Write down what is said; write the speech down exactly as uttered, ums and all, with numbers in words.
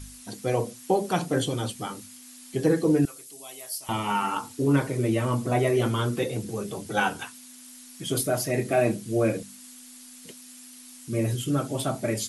pero pocas personas van. Yo te recomiendo que tú vayas a una que le llaman Playa Diamante en Puerto Plata. Eso está cerca del puerto. Mira, eso es una cosa preciosa.